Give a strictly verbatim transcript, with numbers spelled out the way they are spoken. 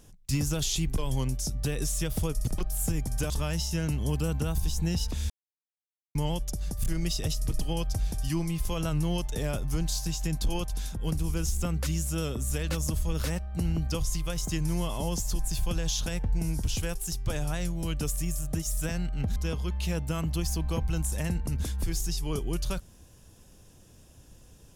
Dieser Schieberhund, der ist ja voll putzig. Darf ich reicheln oder darf ich nicht? Mord, fühl mich echt bedroht. Yumi voller Not, er wünscht sich den Tod. Und du willst dann diese Zelda so voll retten. Doch sie weicht dir nur aus, tut sich voll erschrecken. Beschwert sich bei Hyrule, dass diese dich senden. Der Rückkehr dann durch so Goblins enden. Fühlst dich wohl ultra